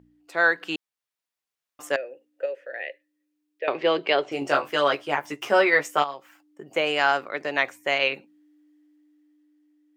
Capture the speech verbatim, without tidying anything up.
turkey. So go for it. Don't feel guilty and don't feel like you have to kill yourself the day of or the next day.